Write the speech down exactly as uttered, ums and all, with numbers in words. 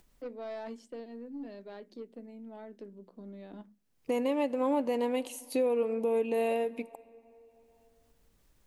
Bayağı hiç denedin mi? Belki yeteneğin vardır bu konuya. Denemedim ama denemek istiyorum. Böyle bir